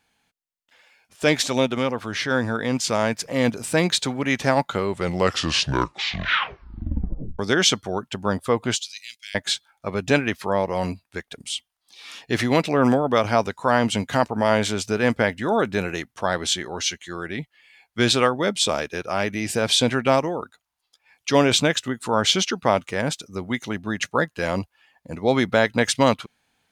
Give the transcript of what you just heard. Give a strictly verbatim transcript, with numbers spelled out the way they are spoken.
Thanks to Linda Miller for sharing her insights, and thanks to Woody Talcove and LexisNexis for their support to bring focus to the impacts of identity fraud on victims. If you want to learn more about how the crimes and compromises that impact your identity, privacy, or security, visit our website at I D theft center dot org. Join us next week for our sister podcast, The Weekly Breach Breakdown, and we'll be back next month